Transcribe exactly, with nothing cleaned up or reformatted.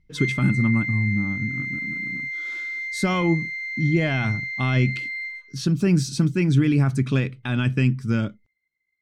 Ipswich fans, and I'm like, oh no, no, no, no, no. So yeah, like some things, some things really have to click, and I think that